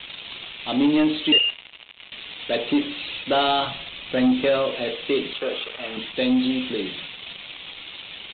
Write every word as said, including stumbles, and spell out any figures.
Armenian Street, Bethesda, Frankel Estate Church, and Stanley Place.